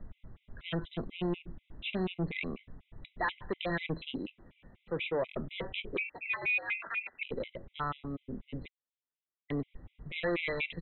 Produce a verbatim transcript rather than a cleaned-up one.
constantly changing. That's the guarantee, for sure. But it's um, and very, very